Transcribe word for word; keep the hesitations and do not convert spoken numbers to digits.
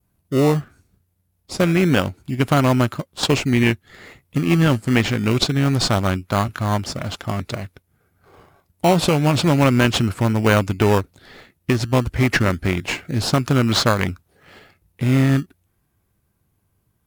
or send an email. You can find all my social media and email information at notes sitting on the sideline dot com slash contact. Also, one thing I want to mention before on the way out the door is about the Patreon page. It's something I'm starting. And